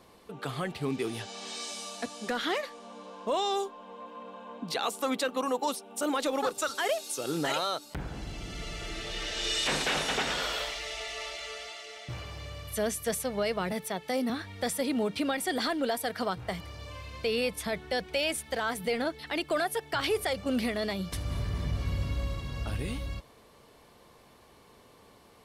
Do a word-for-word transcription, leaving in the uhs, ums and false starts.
गहाण ठेवून देऊया. गहाण? हो, जास्त विचार करू नकोस. चल माझ्या बरोबर. चल. अरे चल ना. जस जसं वय वाढत जातंय ना तसं ही मोठी माणसं लहान मुलासारखं वागतायत. तेच हट्ट, तेच त्रास देणं आणि कोणाचं काहीच ऐकून घेणं नाही. अरे